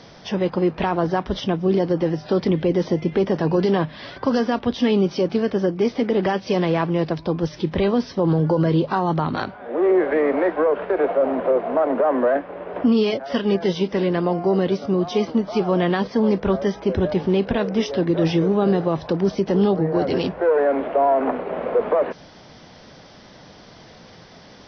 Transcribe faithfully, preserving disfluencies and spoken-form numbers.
Човекови права започна во илјада деветстотини педесет и пета година, кога започна иницијативата за десегрегација на јавниот автобуски превоз во Монгомери, Алабама. Ние, црните жители на Монгомери, сме учесници во ненасилни протести против неправди што ги доживуваме во автобусите многу години.